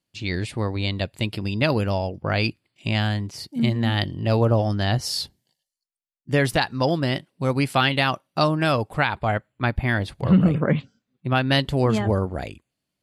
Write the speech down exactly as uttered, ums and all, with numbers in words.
years where we end up thinking we know it all, right? And mm-hmm. in that know-it-allness, there's that moment where we find out, oh no, crap, our, my parents were right. right. My mentors yeah. were right.